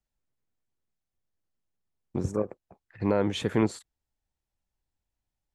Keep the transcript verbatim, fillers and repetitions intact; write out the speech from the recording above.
بالظبط. احنا مش شايفين الص-